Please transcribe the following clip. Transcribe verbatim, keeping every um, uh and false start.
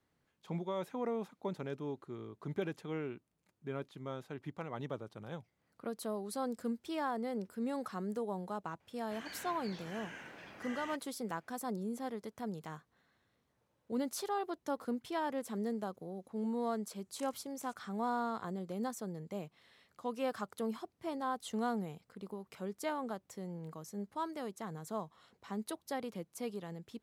정부가 세월호 사건 전에도 그 금피아 대책을 내놨지만 사실 비판을 많이 받았잖아요. 그렇죠. 우선 금피아는 금융감독원과 마피아의 합성어인데요. 금감원 출신 낙하산 인사를 뜻합니다. 오는 칠월부터 금피아를 잡는다고 공무원 재취업 심사 강화안을 내놨었는데 거기에 각종 협회나 중앙회 그리고 결재원 같은 것은 포함되어 있지 않아서 반쪽짜리 대책이라는 비판